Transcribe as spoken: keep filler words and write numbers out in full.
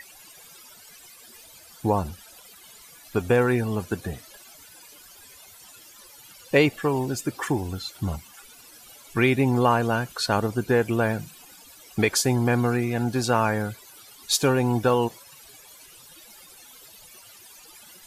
one. The Burial of the Dead. April is the cruelest month, breeding lilacs out of the dead land, mixing memory and desire, stirring dull